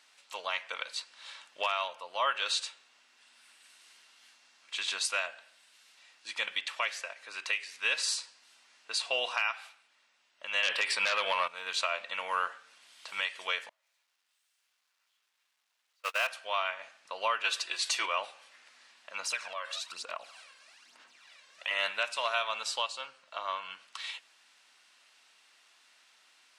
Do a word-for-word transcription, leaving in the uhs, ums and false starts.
the length of it. While the largest, which is just that, is going to be twice that, because it takes this, this whole half, and then it takes another one on the other side in order to make the wavelength. So that's why the largest is two L, and the second largest is L. And that's all I have on this lesson. Um,